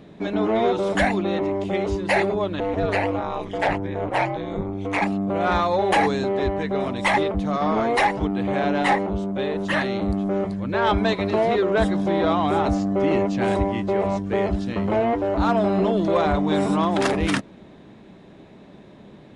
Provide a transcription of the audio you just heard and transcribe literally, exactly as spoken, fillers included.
Men no real school education, so what the hell would I be able to do? But I always did pick on the guitar, you put the hat out for spare change. Well, now I'm making this here record for y'all, and I'm still trying to get your spare change. I don't know why I went wrong, it ain't